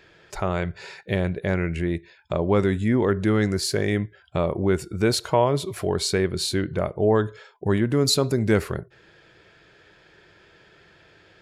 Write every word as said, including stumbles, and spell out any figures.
time and energy. Uh, whether you are doing the same uh, with this cause for save a suit dot org or you're doing something different,